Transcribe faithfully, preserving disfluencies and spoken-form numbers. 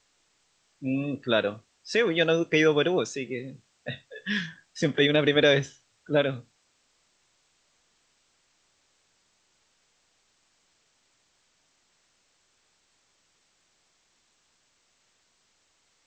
Mm, claro. Sí, yo no he ido a Perú, así que siempre hay una primera vez. Claro.